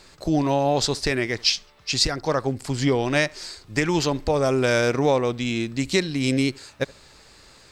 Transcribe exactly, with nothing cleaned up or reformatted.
Qualcuno sostiene che ci sia ancora confusione, deluso un po' dal ruolo di, di Chiellini.